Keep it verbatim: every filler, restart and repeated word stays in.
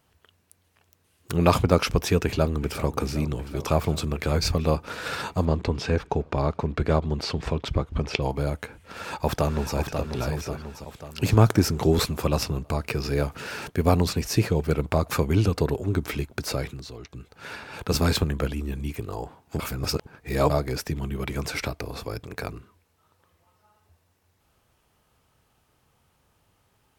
Am Nachmittag spazierte ich lange mit Frau Casino. Wir trafen uns in der Greifswalder am Anton Sewko Park und begaben uns zum Volkspark Prenzlauer Berg auf der anderen Seite der Gleise. Ich mag diesen großen, verlassenen Park hier sehr. Wir waren uns nicht sicher, ob wir den Park verwildert oder ungepflegt bezeichnen sollten. Das weiß man in Berlin ja nie genau, auch wenn das eine Frage ist, die man über die ganze Stadt ausweiten kann.